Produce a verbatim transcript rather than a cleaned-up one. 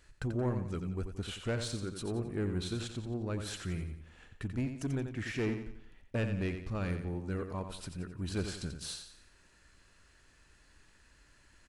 to warm them with the stress of its own irresistible life stream, to beat them into shape and make pliable their obstinate resistance.